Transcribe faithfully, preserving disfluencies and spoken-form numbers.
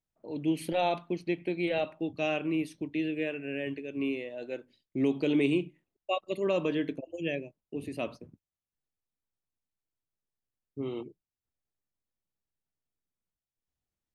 और दूसरा आप कुछ देखते हो कि आपको कार नहीं स्कूटीज वगैरह रेंट करनी है अगर लोकल में ही, तो आपका थोड़ा बजट कम हो जाएगा उस हिसाब से। हम्म।